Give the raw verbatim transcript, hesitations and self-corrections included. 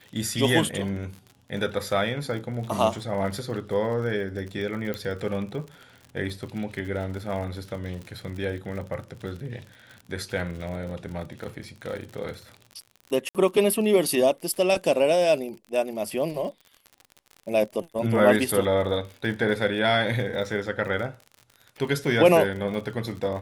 Y sí, Yo en, justo. en, en Data Science hay como que Ajá. muchos avances, sobre todo de, de aquí de la Universidad de Toronto. He visto como que grandes avances también que son de ahí como la parte pues de, de STEM, ¿no? De matemática, física y todo esto. De hecho, creo que en esa universidad está la carrera de, anim- de animación, ¿no? En la de Toronto, ¿no No la he has visto, visto? la verdad. ¿Te interesaría eh, hacer esa carrera? ¿Tú qué Bueno, estudiaste? No, no te he consultado.